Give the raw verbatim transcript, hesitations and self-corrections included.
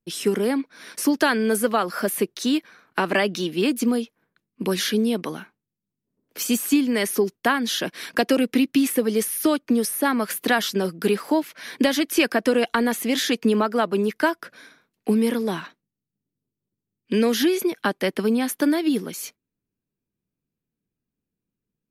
Хюррем, султан называл Хосеки, а враги ведьмой, больше не было. Всесильная султанша, которой приписывали сотню самых страшных грехов, даже те, которые она совершить не могла бы никак, умерла. Но жизнь от этого не остановилась.